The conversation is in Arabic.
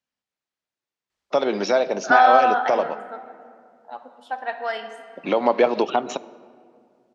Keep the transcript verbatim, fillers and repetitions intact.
الطالب المثالي كان اسمها آه اوائل الطلبه. أيوة، كنت مش فاكره كويس اللي هم بياخدوا خمسه